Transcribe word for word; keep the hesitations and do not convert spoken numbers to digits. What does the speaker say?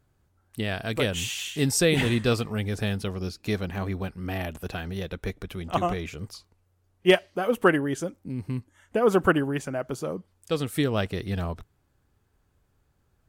Yeah, again, sh- insane that he doesn't wring his hands over this given how he went mad the time he had to pick between two uh-huh. patients. Yeah, that was pretty recent. Mm-hmm. That was a pretty recent episode. Doesn't feel like it, you know.